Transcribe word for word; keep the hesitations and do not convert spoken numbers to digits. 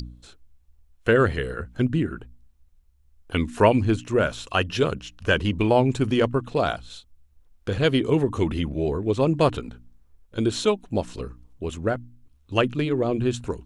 fair hair and beard, and from his dress I judged that he belonged to the upper class. The heavy overcoat he wore was unbuttoned, and the silk muffler was wrapped lightly around his throat.